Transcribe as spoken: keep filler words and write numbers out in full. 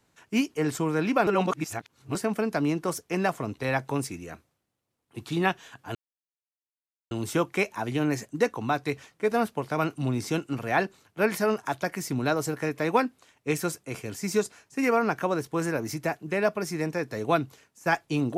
y el sur del Líbano, los enfrentamientos en la frontera con Siria. Y China anunció que aviones de combate que transportaban munición real realizaron ataques simulados cerca de Taiwán. Estos ejercicios se llevaron a cabo después de la visita de la presidenta de Taiwán, Tsai Ing-wen,